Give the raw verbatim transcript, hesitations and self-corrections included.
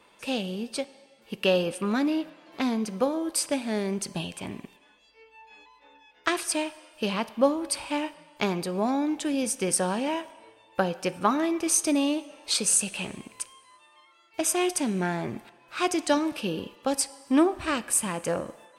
cage, he gave money and bought the handmaiden. After he had bought her and won to his desire, by divine destiny she sickened. A certain man had a donkey but no pack saddle,